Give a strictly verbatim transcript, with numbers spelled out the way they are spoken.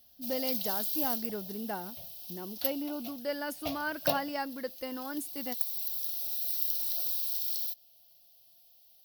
ಬೆಲೆ ಜಾಸ್ತಿ ಆಗಿರೋದ್ರಿಂದ ನಮ್ ಕೈಲಿರೋ ದುಡ್ಡೆಲ್ಲ ಸುಮಾರ್ ಖಾಲಿ ಆಗ್ಬಿಡುತ್ತೇನೋ ಅನ್ಸ್ತಿದೆ.